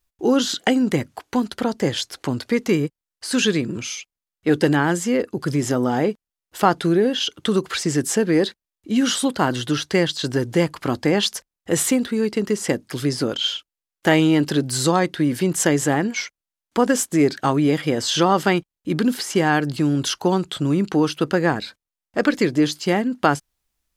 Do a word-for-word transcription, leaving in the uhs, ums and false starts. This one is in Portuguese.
Hoje, em deco ponto proteste ponto pt, sugerimos eutanásia, o que diz a lei, faturas, tudo o que precisa de saber e os resultados dos testes da DECO Proteste a cento e oitenta e sete televisores. Tem entre dezoito e vinte e seis anos, pode aceder ao I R S jovem e beneficiar de um desconto no imposto a pagar. A partir deste ano, passa